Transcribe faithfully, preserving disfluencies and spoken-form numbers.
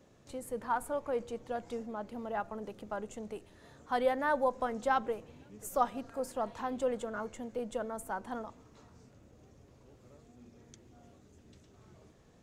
सीधासलख ये चित्र टीवी माध्यम आपण देखि पारुछंती हरियाणा व पंजाब रे शहीद को श्रद्धांजलि जनाउछंती जनसाधारण।